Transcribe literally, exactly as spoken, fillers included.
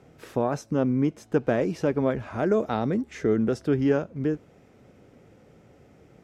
Forstner mit dabei. Ich sage mal, hallo Armin, schön, dass du hier mit